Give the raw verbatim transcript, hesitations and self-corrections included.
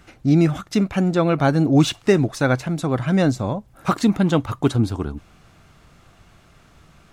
이미 확진 판정을 받은 오십 대 목사가 참석을 하면서 확진 판정 받고 참석을 해요.